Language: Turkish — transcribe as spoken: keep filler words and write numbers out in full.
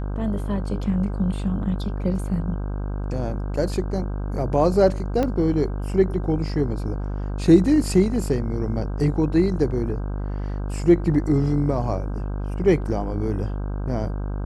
Ben de sadece kendi konuşan erkekleri sevmem. Yani gerçekten ya bazı erkekler de öyle sürekli konuşuyor mesela. Şeyde şeyi de sevmiyorum ben. Ego değil de böyle sürekli bir övünme hali. Sürekli ama böyle. Yani